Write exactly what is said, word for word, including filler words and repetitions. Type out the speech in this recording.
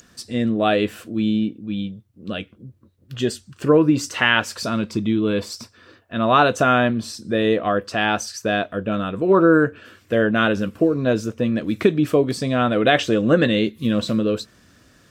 in life, we we like just throw these tasks on a to-do list, and a lot of times they are tasks that are done out of order. They're not as important as the thing that we could be focusing on that would actually eliminate, you know, some of those.